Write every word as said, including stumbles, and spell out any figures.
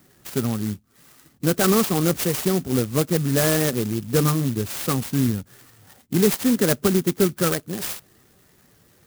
selon lui. Notamment son obsession pour le vocabulaire et les demandes de censure. Il estime que la political correctness